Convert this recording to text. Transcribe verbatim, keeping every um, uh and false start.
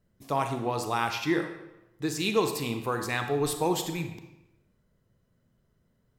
thought he was last year. This Eagles team, for example, was supposed to be